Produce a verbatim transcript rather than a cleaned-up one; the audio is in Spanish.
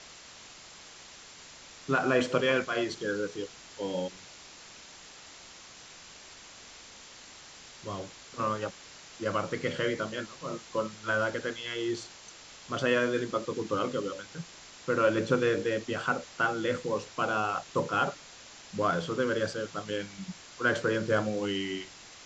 La, la historia del país, quieres decir. O, wow. No, no, y, a- y aparte que heavy también, ¿no? Con, con la edad que teníais, más allá del impacto cultural, que obviamente, pero el hecho de, de viajar tan lejos para tocar, buah, eso debería ser también una experiencia muy,